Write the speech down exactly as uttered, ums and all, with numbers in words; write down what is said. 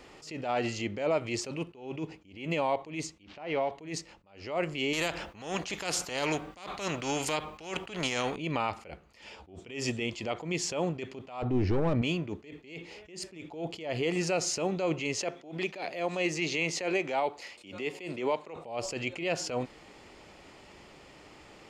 cidades de Bela Vista do Toldo, Irineópolis, Itaiópolis, Major Vieira, Monte Castelo, Papanduva, Porto União e Mafra. O presidente da comissão, deputado João Amin, do P P, explicou que a realização da audiência pública é uma exigência legal e defendeu a proposta de criação